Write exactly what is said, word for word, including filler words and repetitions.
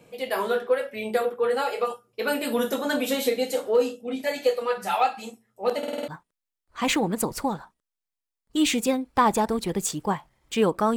এটা ডাউনলোড করে print out করে দাও এবং এবং একটি গুরুত্বপূর্ণ বিষয় সেটি হচ্ছে ওই কুড়ি তারিখে তোমার যাওয়ার দিন হতে还是我们走错了。一时间大家都觉得奇怪，只有高